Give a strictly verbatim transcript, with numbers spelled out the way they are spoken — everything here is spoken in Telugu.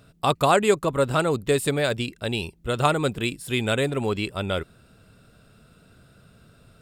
ఆ కార్డు యొక్క ప్రధాన ఉద్దేశ్యమే అది అని ప్రధానమంత్రి శ్రీ నరేంద్ర మోదీ అన్నారు.